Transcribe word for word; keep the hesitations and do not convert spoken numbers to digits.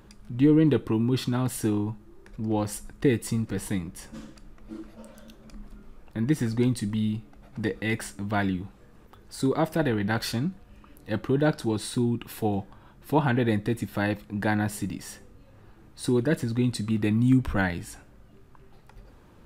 during the promotional sale was thirteen percent. And this is going to be the X value. So after the reduction, a product was sold for four hundred thirty-five Ghana cedis. So that is going to be the new price.